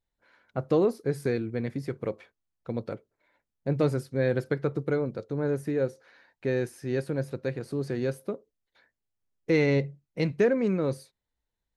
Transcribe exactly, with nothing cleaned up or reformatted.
A todos es el beneficio propio, como tal. Entonces, eh, respecto a tu pregunta, tú me decías que si es una estrategia sucia y esto, eh, en términos